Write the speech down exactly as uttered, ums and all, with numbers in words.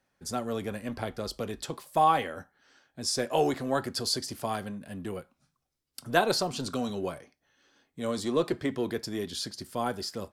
It's not really going to impact us, but it took fire and say, oh, we can work until sixty-five and, and do it. That assumption is going away. You know, as you look at people who get to the age of sixty-five, they still